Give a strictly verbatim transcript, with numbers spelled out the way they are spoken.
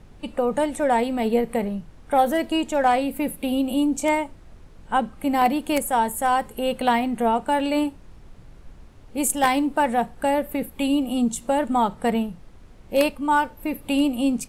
Total चौड़ाई major करें। Trouser की चौड़ाई पंद्रह इंच है। अब किनारी के साथ साथ एक लाइन ड्रॉ कर लें। इस लाइन पर रखकर पंद्रह इंच पर मार्क करें। एक मार्क पंद्रह इंच